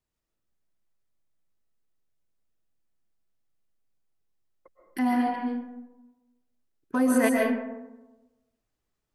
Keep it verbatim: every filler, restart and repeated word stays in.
É, pois é.